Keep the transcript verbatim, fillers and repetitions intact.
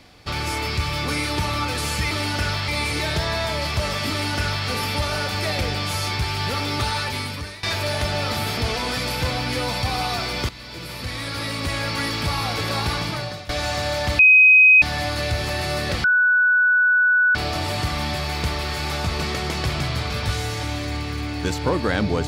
This program was